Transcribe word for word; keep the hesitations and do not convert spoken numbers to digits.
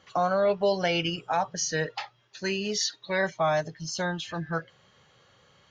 Honourable lady opposite, please clarify the concerns from her